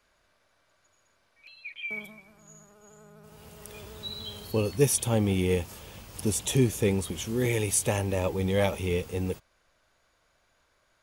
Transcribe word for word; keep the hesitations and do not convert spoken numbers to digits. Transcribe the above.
Well, at this time of year, there's two things which really stand out when you're out here in the